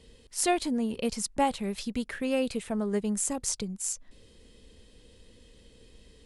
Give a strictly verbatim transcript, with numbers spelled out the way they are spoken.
Certainly it is better if he be created from a living substance.